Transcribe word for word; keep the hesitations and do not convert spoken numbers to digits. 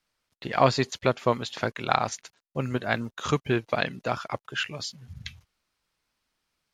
Die Aussichtsplattform ist verglast und mit einem Krüppelwalmdach abgeschlossen.